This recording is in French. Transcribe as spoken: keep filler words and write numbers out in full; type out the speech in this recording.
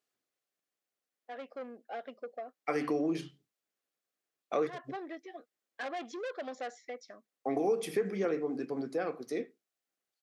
Haricots haricots quoi? Haricots rouges. Ah oui. Ah, pommes de terre. Ah ouais, dis-moi comment ça se fait, tiens? En gros, tu fais bouillir les pommes des pommes de terre à côté